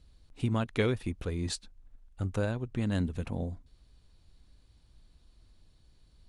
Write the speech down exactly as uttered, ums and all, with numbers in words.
He might go if he pleased, and there would be an end of it all.